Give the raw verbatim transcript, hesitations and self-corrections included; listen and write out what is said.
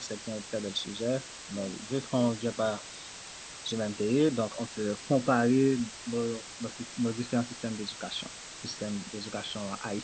Chacun regarde le sujet. Donc, vu qu'on ne vient pas du même pays, donc on peut comparer nos, nos, nos différents systèmes d'éducation. Système d'éducation haïtien.